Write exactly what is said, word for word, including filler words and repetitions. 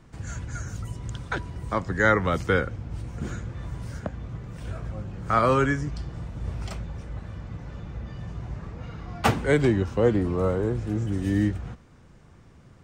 I forgot about that. How old is he? That nigga funny, bro. This nigga.